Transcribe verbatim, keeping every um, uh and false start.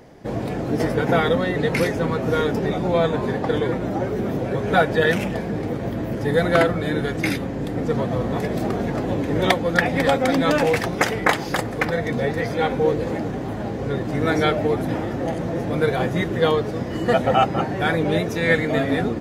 గత అరవై డెబ్బై సంవత్సరాల తెలుగు వాళ్ళ చరిత్రలో కొత్త అధ్యాయం జగన్ గారు నేను కలిసి ఇచ్చబోతా ఉన్నాం. ఇందులో కొందరికి అర్థం కాకపోవచ్చు, కొందరికి డైజెస్ట్ కాకపోవచ్చు, కొందరికి జీర్ణం కాకపోవచ్చు, కొందరికి అజీర్తి కావచ్చు. కానీ మేం చేయగలిగింది ఏం లేదు.